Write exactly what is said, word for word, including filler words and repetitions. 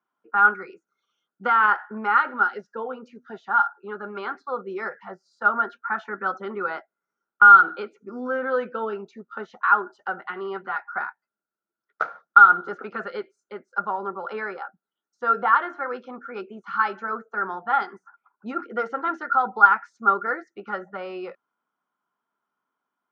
boundaries that magma is going to push up. You know, the mantle of the earth has so much pressure built into it. Um, it's literally going to push out of any of that crack, um, just because it's it's a vulnerable area. So that is where we can create these hydrothermal vents. You, there's sometimes they're called black smokers because they